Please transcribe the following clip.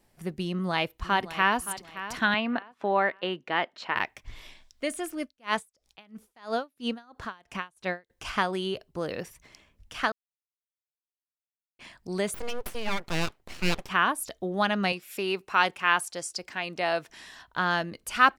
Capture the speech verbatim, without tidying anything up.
the Beam Life podcast, Life podcast. Time for a gut check. This is with guest and fellow female podcaster, Kelly Bluth. Kelly, listening to your podcast, one of my fave podcasts just to kind of um, tap